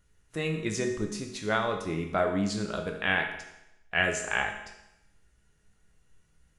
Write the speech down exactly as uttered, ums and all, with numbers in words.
Thing is in potentiality by reason of an act, as act.